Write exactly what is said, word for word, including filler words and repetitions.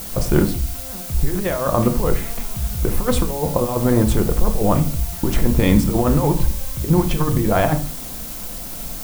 clusters. Here they are on the push. The first row allows me to insert the purple one, which contains the one note in whichever beat I act.